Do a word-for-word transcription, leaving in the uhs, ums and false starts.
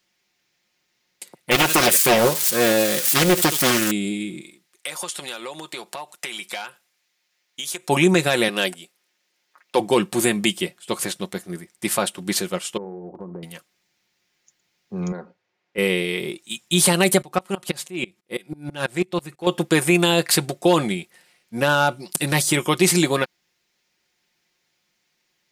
Ένα τελευταίο ε, είναι το ότι έχω στο μυαλό μου ότι ο ΠΑΟΚ τελικά είχε πολύ μεγάλη ανάγκη τον γκολ που δεν μπήκε στο χθεσινό παιχνίδι, τη φάση του Μπίσεσβαρ στο ογδόντα εννιά. Ναι. Ε, είχε ανάγκη από κάποιον να πιαστεί, ε, να δει το δικό του παιδί να ξεμπουκώνει, να, να χειροκροτήσει λίγο, να